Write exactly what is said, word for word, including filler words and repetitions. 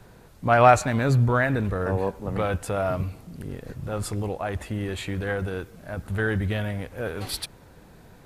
My last name is Brandenburg, oh, well, but um, yeah, that's a little I T issue there that at the very beginning, it's